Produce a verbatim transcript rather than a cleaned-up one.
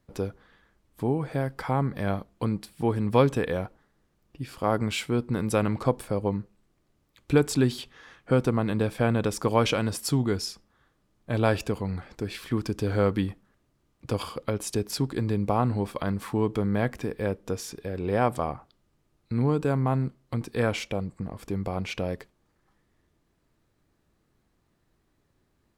Woher kam er und wohin wollte er? Die Fragen schwirrten in seinem Kopf herum. Plötzlich hörte man in der Ferne das Geräusch eines Zuges. Erleichterung durchflutete Herbie. Doch als der Zug in den Bahnhof einfuhr, bemerkte er, dass er leer war. Nur der Mann und er standen auf dem Bahnsteig.